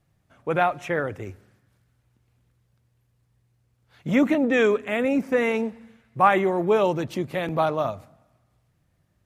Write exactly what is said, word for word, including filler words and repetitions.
without charity. You can do anything by your will that you can by love.